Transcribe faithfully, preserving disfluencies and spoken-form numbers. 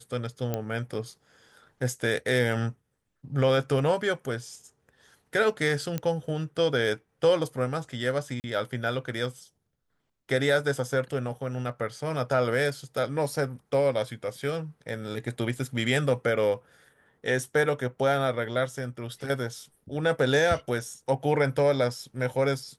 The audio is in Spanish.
esto en estos momentos. Este, em, lo de tu novio, pues creo que es un conjunto de todos los problemas que llevas y al final lo querías, querías deshacer tu enojo en una persona, tal vez, tal- no sé toda la situación en la que estuviste viviendo, pero espero que puedan arreglarse entre ustedes. Una pelea, pues, ocurre en todas las mejores